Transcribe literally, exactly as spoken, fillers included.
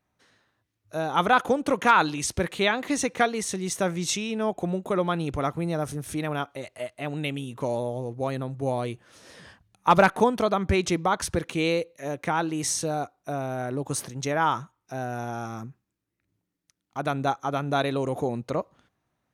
Uh, avrà contro Callis, perché anche se Callis gli sta vicino comunque lo manipola, quindi alla fin fine una, è, è, è un nemico, vuoi o non vuoi. Avrà contro Adam Page e Bucks perché uh, Callis uh, lo costringerà uh, ad, and- ad andare loro contro.